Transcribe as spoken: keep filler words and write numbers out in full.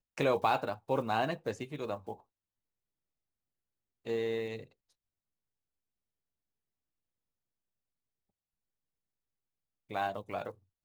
Cleopatra, por nada en específico tampoco. Eh, claro, claro.